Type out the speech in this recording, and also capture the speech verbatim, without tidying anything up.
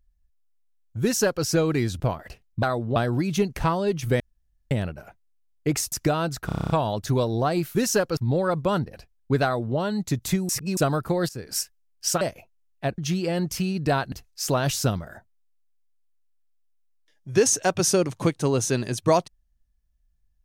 This episode is part by Why Regent College, Canada. It's God's call to a life this episode more abundant with our one to two summer courses. Say at gnt.net slash summer. This episode of Quick to Listen is brought to